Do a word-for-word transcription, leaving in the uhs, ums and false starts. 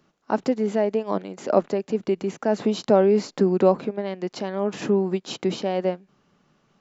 After deciding on its objective they discuss which stories to document and the channel through which to share them